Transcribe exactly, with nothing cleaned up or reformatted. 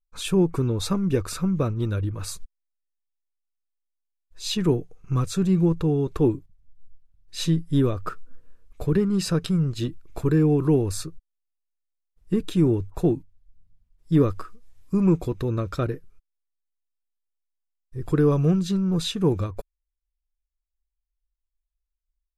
小句のさんびゃくさんばんになります。白祭りごとを問う。詩曰く、これに先んじ、これを労す。駅を乞う。曰く、生むことなかれ。これは門人の白が